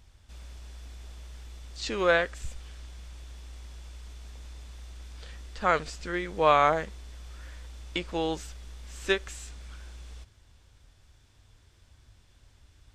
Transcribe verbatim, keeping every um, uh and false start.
two x times three y equals six